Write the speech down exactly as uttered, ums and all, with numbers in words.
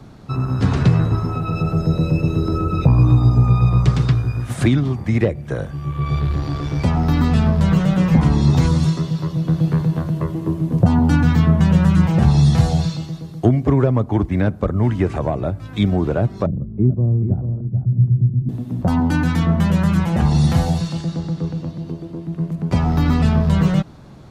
Fil directe. Un programa coordinat per Núria Zavala i moderat per Eva Algarra.